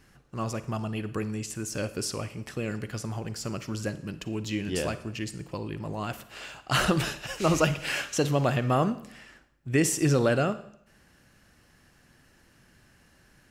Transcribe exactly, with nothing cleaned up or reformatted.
And I was like, Mum, I need to bring these to the surface so I can clear them because I'm holding so much resentment towards you and it's yeah. like reducing the quality of my life. Um, and I was like, I said to Mum, like, hey, Mum, this is a letter